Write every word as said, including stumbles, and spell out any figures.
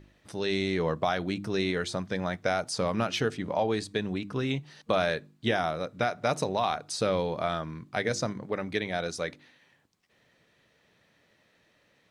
monthly or bi-weekly or something like that. So I'm not sure if you've always been weekly, but yeah, that that's a lot. So um, I guess I'm what I'm getting at is like